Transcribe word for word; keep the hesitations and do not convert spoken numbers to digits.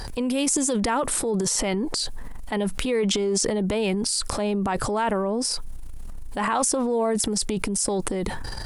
In cases of doubtful descent, and of peerages in abeyance claimed by collaterals, the House of Lords must be consulted,